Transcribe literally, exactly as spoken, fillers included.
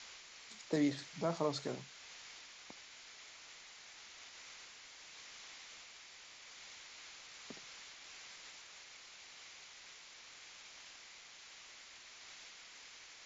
التاريخ ده خلاص كده.